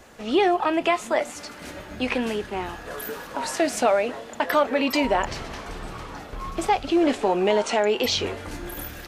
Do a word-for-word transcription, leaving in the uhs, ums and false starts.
You on the guest list. You can leave now. Oh, so sorry. I can't really do that. Is that uniform military issue?